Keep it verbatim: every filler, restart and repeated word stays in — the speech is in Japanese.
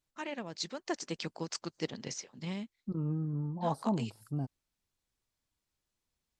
彼らは自分たちで曲を作ってるんですよね。うーん、あ、そうなんかい、なんですね。